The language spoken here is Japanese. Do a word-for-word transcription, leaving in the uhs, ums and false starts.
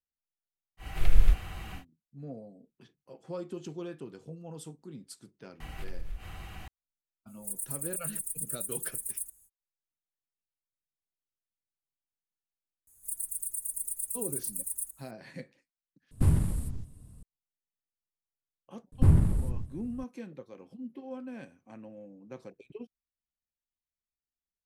もうホワイトチョコレートで本物そっくりに作ってあるので、あの食べられるかどうかって。そうですね。はい。あとは群馬県だから、本当はね、あのだから江戸